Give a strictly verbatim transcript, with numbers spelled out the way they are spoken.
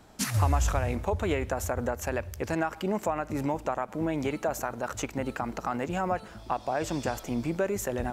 Համաշխարհային փոփը երիտասարդացել է։ Եթե նախկինում ֆանատիզմով տառապում էին երիտասարդ աղջիկների կամ տղաների համար, ապա այժմ Ջասթին Բիբերի, Սելենա